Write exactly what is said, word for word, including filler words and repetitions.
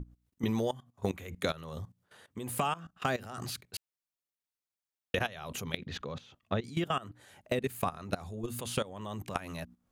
Min mor, hun kan ikke gøre noget. Min far har iransk. Det har jeg automatisk også. Og i Iran er det faren, der er hovedforsørger, når en dreng er